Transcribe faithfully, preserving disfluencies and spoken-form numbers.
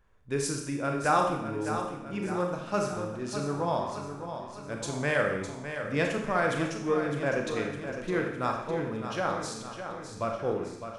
This is the undoubted rule, even when the husband is in the wrong. And to Mary, the enterprise which William meditated appeared not only just, but holy.